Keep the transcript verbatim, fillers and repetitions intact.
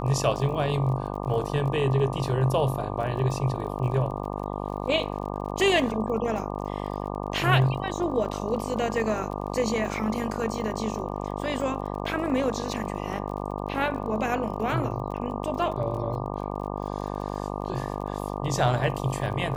你小心万一某天被这个地球人造反，把你这个星球给轰掉。诶，这个你就说对了。他因为是我投资的这个这些航天科技的技术，所以说他们没有知识产权，他我把它垄断了，他们做不到。哦，对，你想的还挺全面的。